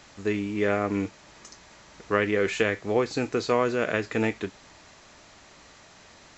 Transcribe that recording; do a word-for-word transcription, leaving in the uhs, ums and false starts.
the um, Radio Shack voice synthesizer as connected